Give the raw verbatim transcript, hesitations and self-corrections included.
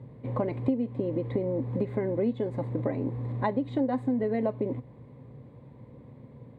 connectivity between different regions of the brain. Addiction doesn't develop in